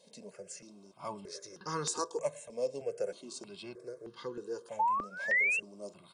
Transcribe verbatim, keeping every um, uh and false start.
مئتين وخمسين عون جديد. نحن نستحقوا أكثر، ما ذو تراخيص لجيتنا، وبحول الله قاعدين نحضروا في المناظرة.